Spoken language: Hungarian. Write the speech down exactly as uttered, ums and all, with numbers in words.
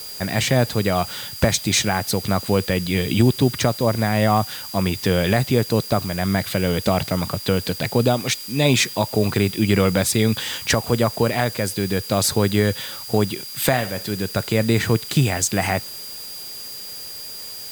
eset, hogy a pesti srácoknak volt egy YouTube csatornája, amit letiltottak, mert nem megfelelő tartalmakat töltöttek oda. Most ne is a konkrét ügyről beszéljünk, csak hogy akkor elkezdődött az, hogy, hogy felvetődött a kérdés, hogy kihez lehet